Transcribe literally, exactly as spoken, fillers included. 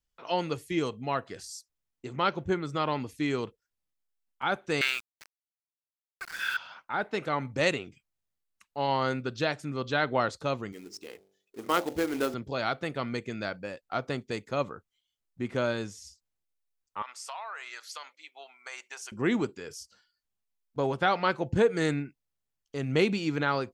on the field, Marcus, if Michael Pittman's not on the field, I think I think I'm betting on the Jacksonville Jaguars covering in this game. If Michael Pittman doesn't play, I think I'm making that bet. I think they cover because I'm sorry if some people may disagree with this, but without Michael Pittman and maybe even Alec